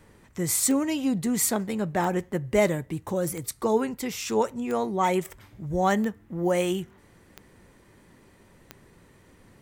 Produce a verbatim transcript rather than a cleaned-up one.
The sooner you do something about it, the better, because it's going to shorten your life one way